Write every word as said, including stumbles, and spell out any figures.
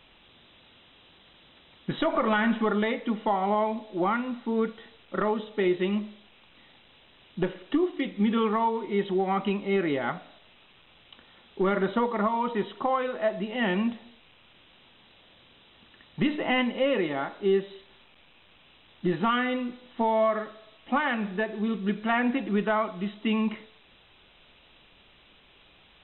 The soccer lines were laid to follow one foot row spacing. The two feet middle row is walking area, where the soccer hose is coiled at the end. This end area is designed for plants that will be planted without distinct